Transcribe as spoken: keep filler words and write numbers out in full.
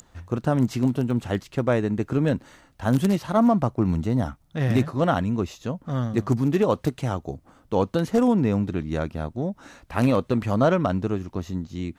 그렇다면 지금부터는 좀 잘 지켜봐야 되는데 그러면 단순히 사람만 바꿀 문제냐? 네. 근데 그건 아닌 것이죠. 어. 근데 그분들이 어떻게 하고 또 어떤 새로운 내용들을 이야기하고 당에 어떤 변화를 만들어줄 것인지